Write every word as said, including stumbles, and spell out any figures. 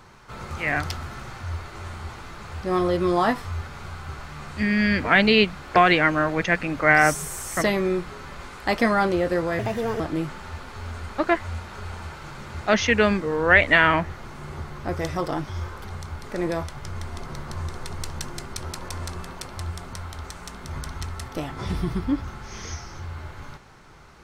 Yeah. You want to leave him alive? Mm, I need body armor, which I can grab. From Same. I can run the other way, but he won't let me. Okay. I'll shoot him right now. Okay, hold on. Gonna go. Damn.